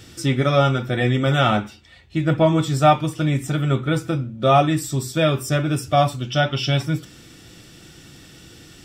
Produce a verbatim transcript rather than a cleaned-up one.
igrala na terenima na Adi. Hitna pomoć i zaposleni Crvenog krsta dali su sve od sebe da spasu dečaka šesnaest